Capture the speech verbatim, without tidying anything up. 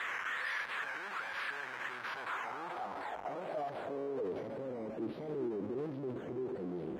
старуха с которая писали дружным хрюканьем.